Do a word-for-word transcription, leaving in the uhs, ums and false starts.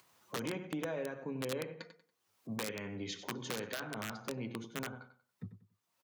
Horiek dira erakundeek beren diskurtsoetan nahasten dituztenak.